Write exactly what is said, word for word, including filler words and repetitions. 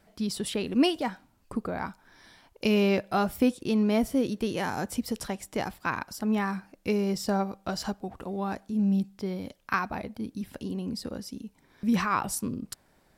de sociale medier kunne gøre. Øh, og fik en masse idéer og tips og tricks derfra, som jeg øh, så også har brugt over i mit øh, arbejde i foreningen, så at sige. Vi har sådan